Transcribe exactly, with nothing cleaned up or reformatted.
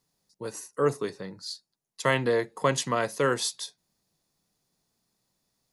with earthly things, trying to quench my thirst